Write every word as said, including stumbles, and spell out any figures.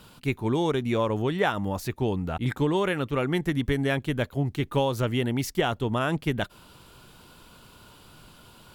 Che colore di oro vogliamo a seconda. Il colore naturalmente dipende anche da con che cosa viene mischiato, ma anche da